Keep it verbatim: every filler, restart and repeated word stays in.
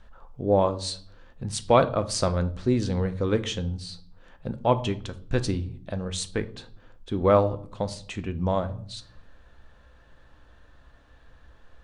was, in spite of some unpleasing recollections, an object of pity and respect to well-constituted minds.